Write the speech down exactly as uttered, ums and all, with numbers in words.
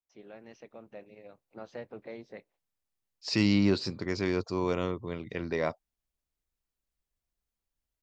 estilo en ese contenido. No sé, ¿tú qué dices? Sí, yo siento que ese video estuvo bueno con el, el de Gap.